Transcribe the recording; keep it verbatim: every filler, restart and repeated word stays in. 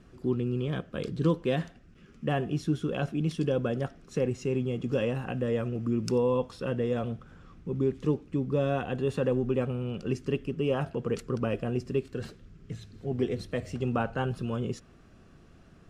kuning ini apa ya, jeruk ya. Dan Isuzu Elf ini sudah banyak seri-serinya juga ya. Ada yang mobil box, ada yang mobil truk juga, ada terus ada mobil yang listrik gitu ya, perbaikan listrik, terus mobil inspeksi jembatan, semuanya